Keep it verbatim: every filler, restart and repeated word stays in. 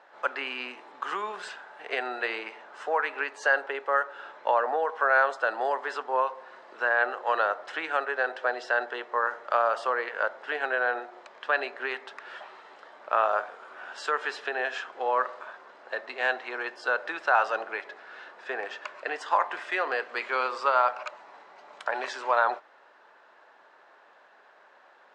The grooves in the forty grit sandpaper are more pronounced and more visible than on a three hundred twenty sandpaper, uh, sorry, a three hundred twenty grit uh, surface finish, or at the end here it's a two thousand grit finish. And it's hard to film it because, uh, and this is what I'm